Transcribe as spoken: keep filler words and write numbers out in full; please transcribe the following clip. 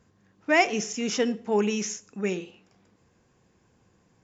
where is Fusionopolis Way